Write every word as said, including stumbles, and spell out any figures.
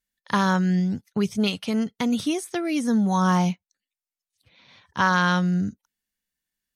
um, with Nick. And, and here's the reason why um,